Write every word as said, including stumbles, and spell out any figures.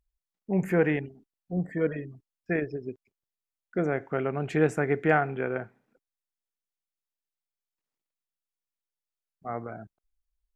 Un fiorino, un fiorino. Sì, sì, sì. Cos'è quello? Non ci resta che piangere. Vabbè.